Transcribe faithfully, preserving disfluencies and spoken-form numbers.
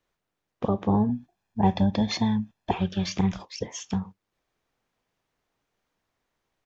بابام و داداشم برگشتن خوزستان.